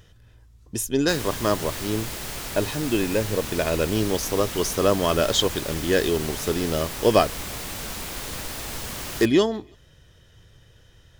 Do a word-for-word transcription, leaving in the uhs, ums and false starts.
بسم الله الرحمن الرحيم. الحمد لله رب العالمين، والصلاة والسلام على أشرف الأنبياء والمرسلين، وبعد. اليوم